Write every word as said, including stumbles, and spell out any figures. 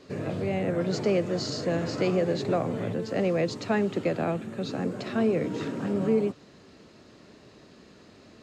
I've been able to stay at this, uh, stay here this long, but it's, anyway, it's time to get out because I'm tired. I'm really